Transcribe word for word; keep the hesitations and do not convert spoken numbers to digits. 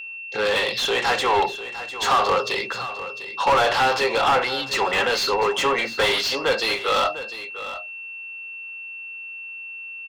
对，所以他就创作了这个。后来他这个二零一九年的时候，就与北京的这个